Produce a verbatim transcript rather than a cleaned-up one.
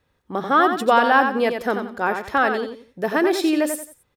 महाज्वालाग्न्यर्थं काष्ठानि, दहनशीलस्